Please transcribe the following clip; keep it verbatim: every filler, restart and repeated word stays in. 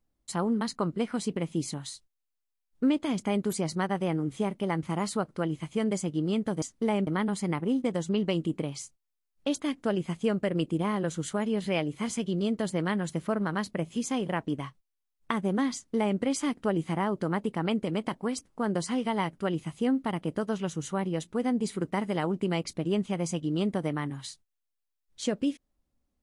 aún más complejos y precisos. Meta está entusiasmada de anunciar que lanzará su actualización de seguimiento de la en manos en abril de dos mil veintitrés. Esta actualización permitirá a los usuarios realizar seguimientos de manos de forma más precisa y rápida. Además, la empresa actualizará automáticamente MetaQuest cuando salga la actualización para que todos los usuarios puedan disfrutar de la última experiencia de seguimiento de manos. Shopify